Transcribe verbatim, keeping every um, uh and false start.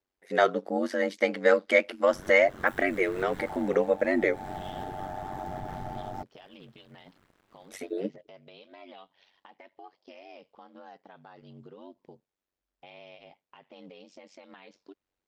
No final do curso, a gente tem que ver o que é que você aprendeu, não o que, é que o grupo aprendeu. Nossa, que alívio, né? Com certeza, é bem melhor. Até porque, quando é trabalho em grupo, é, a tendência é ser mais